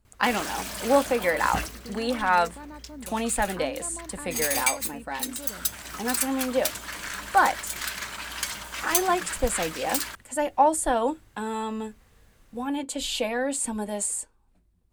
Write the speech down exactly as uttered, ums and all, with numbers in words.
I don't know. We'll figure it out. We have twenty-seven days to figure it out, my friends. And that's what I'm going to do. But I liked this idea because I also um, wanted to share some of this